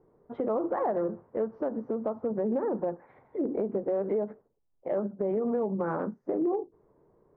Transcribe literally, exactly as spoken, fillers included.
tirou zero. Eu só disse, não posso fazer nada. Entendeu? Eu, eu dei o meu máximo